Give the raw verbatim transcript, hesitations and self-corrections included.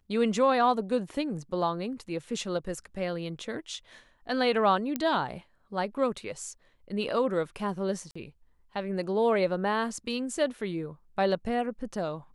You enjoy all the good things belonging to the official Episcopalian Church, and later on you die, like Grotius, in the odor of Catholicity, having the glory of a Mass being said for you by Le Père Petot.